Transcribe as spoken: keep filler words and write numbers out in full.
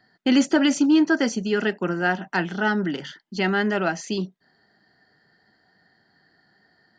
El establecimiento decidió recordar al Rambler, llamándolo así.